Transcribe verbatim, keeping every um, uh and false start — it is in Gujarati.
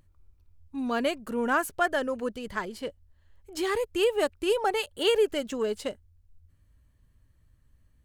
મને ઘૃણાસ્પદ અનુભૂતિ થાય છે જ્યારે તે વ્યક્તિ મને એ રીતે જુએ છે.